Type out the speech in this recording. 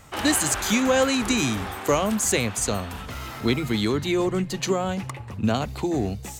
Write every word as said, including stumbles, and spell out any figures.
This is Q L E D from Samsung. Waiting for your deodorant to dry? Not cool.